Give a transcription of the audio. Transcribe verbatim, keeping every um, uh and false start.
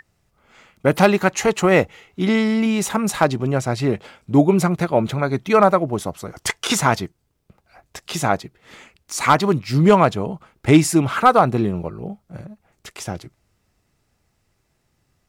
메탈리카 최초의 일, 이, 삼, 사 집은요 사실 녹음 상태가 엄청나게 뛰어나다고 볼 수 없어요. 특히 사 집. 특히 사 집. 사 집은 유명하죠. 베이스음 하나도 안 들리는 걸로. 특히 사 집.